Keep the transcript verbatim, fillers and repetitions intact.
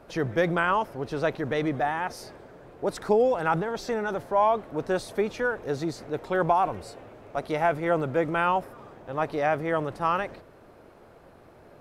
It's your big mouth, which is like your baby bass. What's cool, and I've never seen another frog with this feature, is these the clear bottoms, like you have here on the big mouth and like you have here on the tonic.